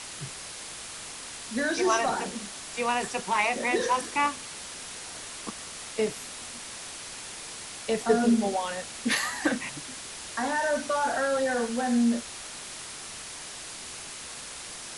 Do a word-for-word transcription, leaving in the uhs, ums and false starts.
Yours do you is want fun. Us to, do you want us to play it, Francesca? If if the um, people want it. I had a thought earlier when